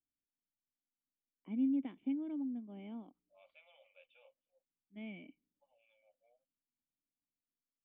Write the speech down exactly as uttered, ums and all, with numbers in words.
아닙니다. 생으로 먹는 거예요. 아, 생으로 먹는다 했죠? 네.